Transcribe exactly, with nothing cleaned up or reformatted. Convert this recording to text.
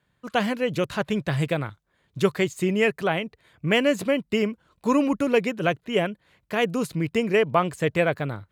ᱛᱟᱦᱮᱱ ᱨᱮ ᱡᱚᱛᱷᱟᱛ ᱤᱧ ᱛᱟᱦᱮᱸ ᱠᱟᱱᱟ ᱡᱚᱠᱷᱮᱡ ᱥᱤᱱᱤᱭᱟᱨ ᱠᱞᱟᱭᱮᱱᱴ ᱢᱮᱱᱮᱡᱢᱮᱱᱴ ᱴᱤᱢ ᱠᱩᱨᱩᱢᱩᱴᱩ ᱞᱟᱹᱜᱤᱫ ᱞᱟᱹᱠᱛᱤᱭᱟᱱ ᱠᱟᱹᱭᱫᱩᱥ ᱢᱤᱴᱤᱝ ᱨᱮ ᱵᱟᱝ ᱥᱮᱴᱮᱨ ᱟᱠᱟᱱᱟ ᱾